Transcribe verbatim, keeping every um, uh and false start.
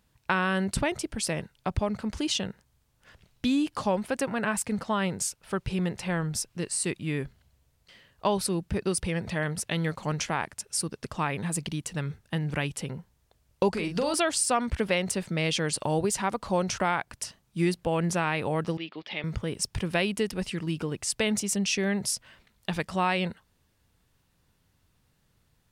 and twenty percent upon completion. Be confident when asking clients for payment terms that suit you. Also, put those payment terms in your contract so that the client has agreed to them in writing. Okay, those are some preventive measures. Always have a contract, use Bonsai or the legal templates provided with your legal expenses insurance. If a client